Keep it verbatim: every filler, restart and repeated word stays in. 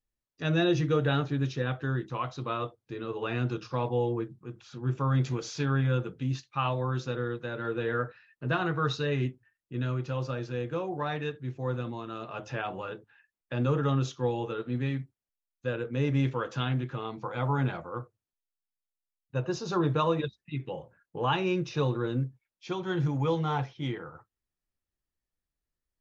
And then as you go down through the chapter, he talks about, you know, the land of trouble. It's referring to Assyria, the beast powers that are that are there. And down in verse eight, you know, he tells Isaiah, go write it before them on a, a tablet and note it on a scroll, that it may be, that it may be for a time to come, forever and ever, that this is a rebellious people, lying children, children who will not hear.